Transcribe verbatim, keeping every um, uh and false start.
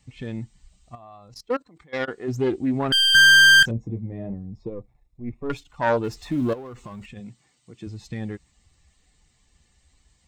function uh, start compare is that we want a sensitive manner, and so we first call this toLower function, which is a standard